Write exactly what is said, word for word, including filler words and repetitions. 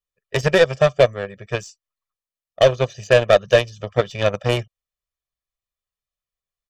It's a bit of a tough one, really, because I was obviously saying about the dangers of approaching other people.